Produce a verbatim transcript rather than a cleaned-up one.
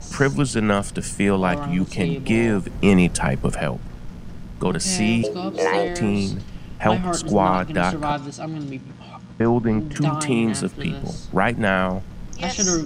privileged enough to feel like you can give any type of help. Go to C nineteen help squad dot com. I'm gonna be building two teams of people right now. I should have